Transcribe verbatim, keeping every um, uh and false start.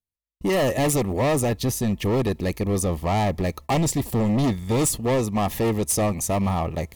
Yeah, as it was, I just enjoyed it. Like it was a vibe. Like honestly, for me, this was my favorite song somehow. Like